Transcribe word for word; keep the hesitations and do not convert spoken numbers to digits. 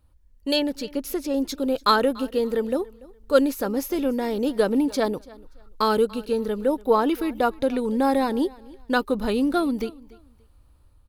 నేను చికిత్స చేయించుకునే ఆరోగ్య కేంద్రంలో కొన్ని సమస్యలున్నాయని గమనించాను. ఆరోగ్య కేంద్రంలో క్వాలిఫైడ్ డాక్టర్లు ఉన్నారా అని నాకు భయంగా ఉంది.